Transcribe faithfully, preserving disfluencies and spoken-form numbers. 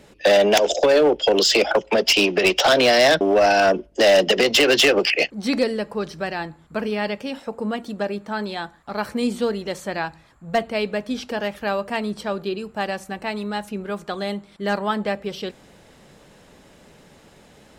ناوخۆی و پۆلیسی حکومەتی بریتانیایە و دەبێت جێبەجێ بکرێت. جگەل لە کۆچبەران بڕیارەکەی حکومەتی بەریتانیا ڕەخنەی زۆری لەسرە، بە تایبەتیش کە ڕێکخراوەکانی چاودێری و پاراستنەکانی مافی مرۆڤ دەڵێن لە ڕواندا پێشێت